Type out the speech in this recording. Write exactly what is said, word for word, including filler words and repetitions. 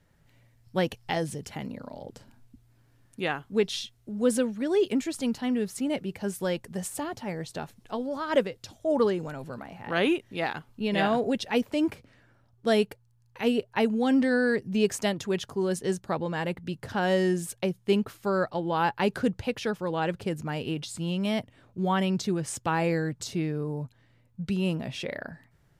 like as a ten-year-old. Yeah. Which was a really interesting time to have seen it because, like, the satire stuff, a lot of it totally went over my head. Right? Yeah. You know, yeah. which I think, like, I I wonder the extent to which Clueless is problematic because I think for a lot, I could picture for a lot of kids my age seeing it, wanting to aspire to being a Cher.